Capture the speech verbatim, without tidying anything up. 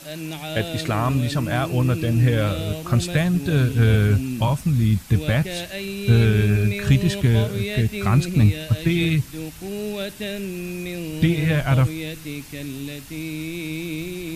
at islam ligesom er under den her konstante øh, offentlige debat, øh, kritiske øh, granskning, og det, det er der